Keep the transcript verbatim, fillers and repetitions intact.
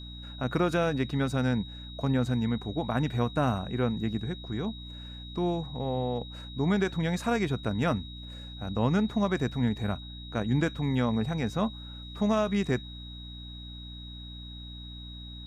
아, 그러자 이제 김 여사는 권 여사님을 보고 많이 배웠다 이런 얘기도 했고요. 또 어, 노무현 대통령이 살아계셨다면 아, 너는 통합의 대통령이 되라. 그러니까 윤 대통령을 향해서 통합이 대